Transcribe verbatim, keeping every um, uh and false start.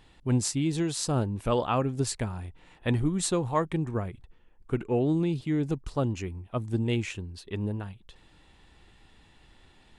when Caesar's son fell out of the sky, and whoso hearkened right could only hear the plunging of the nations in the night.